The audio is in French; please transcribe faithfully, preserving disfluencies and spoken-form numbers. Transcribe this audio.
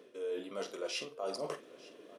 euh, l'image de la Chine par exemple.